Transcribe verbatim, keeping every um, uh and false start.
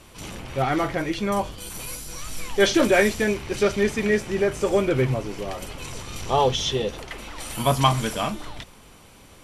Ja, einmal kann ich noch. Ja, stimmt. Eigentlich denn ist das nächste, die nächste, die letzte Runde, will ich mal so sagen. Oh, shit. Und was machen wir dann?